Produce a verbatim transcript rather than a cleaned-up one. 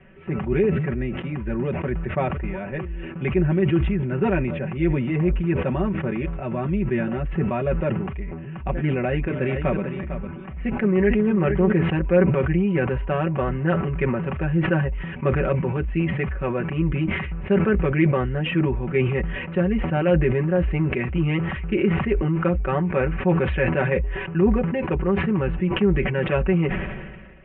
से गुरेज करने की जरूरत पर इत्तेफाक किया है, लेकिन हमें जो चीज नजर आनी चाहिए वो ये है कि ये तमाम फरीक अवामी बयानात से बालातर होके अपनी लड़ाई का तरीका बदलें। सिख कम्युनिटी में मर्दों के सर पर पगड़ी या दस्तार बांधना उनके मजहब का हिस्सा है, मगर अब बहुत सी सिख खवातीन भी सर पर पगड़ी बांधना शुरू हो गई हैं। चालीस साल देवेंद्रा सिंह कहती हैं कि इससे उनका काम पर फोकस रहता है। लोग अपने कपड़ों से मजहबी क्यों दिखना चाहते हैं?